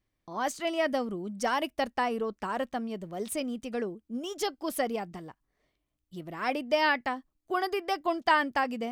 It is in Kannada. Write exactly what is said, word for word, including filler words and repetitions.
ಆಸ್ಟ್ರೇಲಿಯಾದವ್ರು ಜಾರಿಗ್ ತರ್ತಾ ಇರೋ ತಾರತಮ್ಯದ್ ವಲ್ಸೆ ನೀತಿಗಳು ನಿಜಕ್ಕೂ ಸರಿಯಾದ್ದಲ್ಲ. ಇವ್ರಾಡಿದ್ದೇ ಆಟ, ಕುಣ್ದಿದ್ದೇ ಕುಣ್ತ ಅಂತಾಗಿದೆ.